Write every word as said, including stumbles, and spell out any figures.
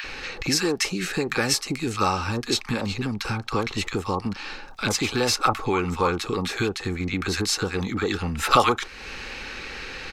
Diese tiefe geistige Wahrheit ist mir an jenem Tag deutlich geworden, als ich Les abholen wollte und hörte, wie die Besitzerin über ihren verrückten